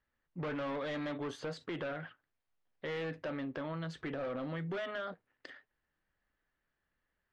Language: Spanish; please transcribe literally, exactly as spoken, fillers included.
Bueno, eh, me gusta aspirar. Eh, también tengo una aspiradora muy buena.